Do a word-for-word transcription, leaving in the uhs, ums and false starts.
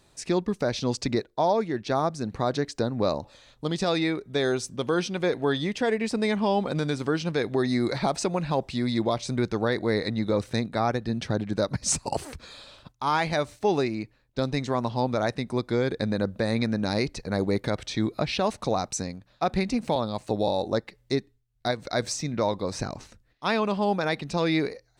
skilled professionals to get all your jobs and projects done well. Let me tell you, there's the version of it where you try to do something at home, and then there's a version of it where you have someone help you, you watch them do it the right way, and you go, thank God I didn't try to do that myself. I have fully done things around the home that I think look good, and then a bang in the night, and I wake up to a shelf collapsing, a painting falling off the wall. Like, it, I've I've seen it all go south. I own a home, and I can tell you,